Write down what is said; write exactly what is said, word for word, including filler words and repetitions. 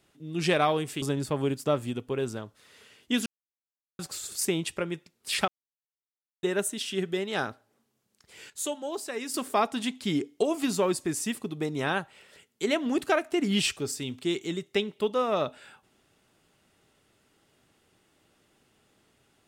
no geral, enfim, os animes favoritos da vida, por exemplo. Isso é o suficiente para me chamar a assistir B N A. Somou-se a isso o fato de que o visual específico do B N A, ele é muito característico, assim, porque ele tem toda...